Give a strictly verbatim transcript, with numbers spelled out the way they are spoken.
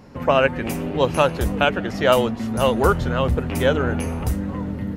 product, and we'll talk to Patrick and see how it's how it works and how we put it together. And